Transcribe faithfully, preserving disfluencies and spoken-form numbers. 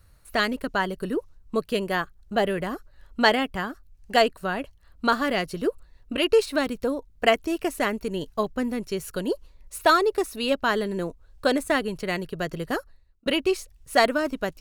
స్థానిక పాలకులు, ముఖ్యంగా బరోడా, మరాఠా, గైక్వాడ్ మహారాజులు బ్రిటిష్ వారితో ప్రత్యేక శాంతిని ఒప్పందం చేసుకొని స్థానిక స్వీయ పాలనను కొనసాగించడానికి బదులుగా బ్రిటిష్ సర్వాధిపత్యం